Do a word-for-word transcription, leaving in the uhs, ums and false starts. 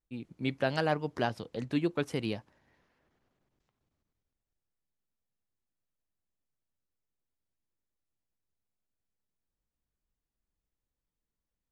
Y mi plan a largo plazo. ¿El tuyo cuál sería?